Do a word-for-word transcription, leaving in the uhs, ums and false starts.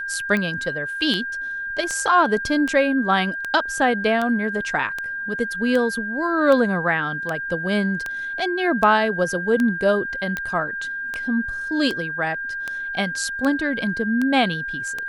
Springing to their feet, they saw the tin train lying upside down near the track, with its wheels whirling around like the wind, and nearby was a wooden goat and cart, completely wrecked and splintered into many pieces.